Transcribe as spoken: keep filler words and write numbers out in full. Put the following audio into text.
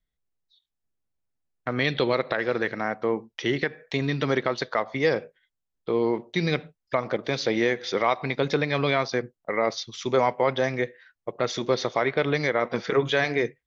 हमें दोबारा टाइगर देखना है, तो ठीक है, तीन दिन तो मेरे ख्याल से काफी है। तो तीन दिन का प्लान करते हैं, सही है। रात में निकल चलेंगे हम लोग यहाँ से, रात सुबह वहां पहुंच जाएंगे, अपना सुबह सफारी कर लेंगे, रात में फिर रुक जाएंगे।